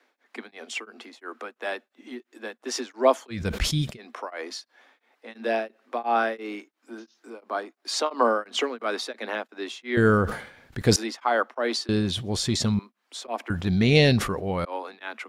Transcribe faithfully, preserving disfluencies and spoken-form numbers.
given the uncertainties here, but that that this is roughly the peak in price, and that by by summer and certainly by the second half of this year, because of these higher prices, we'll see some softer demand for oil and natural